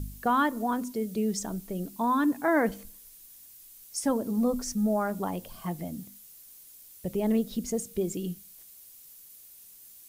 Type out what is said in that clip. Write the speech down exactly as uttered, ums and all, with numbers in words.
God wants to do something on earth so it looks more like heaven. But the enemy keeps us busy